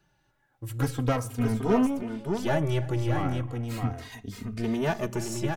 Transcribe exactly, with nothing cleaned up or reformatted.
В Государственную Думу я не понимаю. Я не понимаю. Для меня это для меня